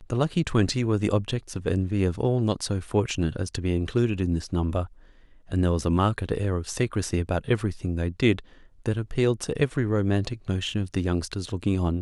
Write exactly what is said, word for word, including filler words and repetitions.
The lucky twenty were the objects of envy of all not so fortunate as to be included in this number, and there was a marked air of secrecy about everything they did that appealed to every romantic notion of the youngsters looking on.